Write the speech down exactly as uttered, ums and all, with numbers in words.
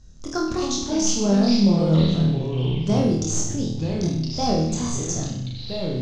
The Comprachicos were, moreover, very discreet and very taciturn.